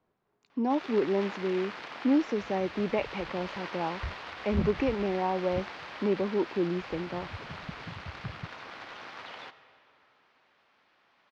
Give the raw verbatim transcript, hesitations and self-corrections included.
North Woodlands Way, New Society Backpackers Hotel, and Bukit Merah West Neighbourhood Police Centre.